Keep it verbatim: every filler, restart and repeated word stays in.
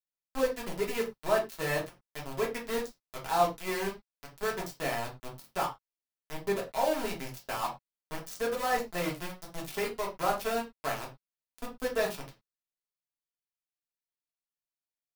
Quick and hideous bloodshed and wickedness of Algiers and Turkestan would stop, and could only be stopped when civilized nations in the shape of Russia and France took possession.